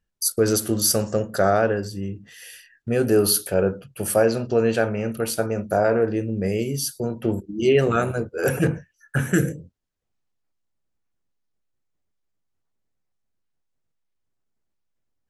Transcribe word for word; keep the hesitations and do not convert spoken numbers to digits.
As coisas tudo são tão caras e, meu Deus, cara, tu, tu faz um planejamento orçamentário ali no mês, quando tu vê lá na...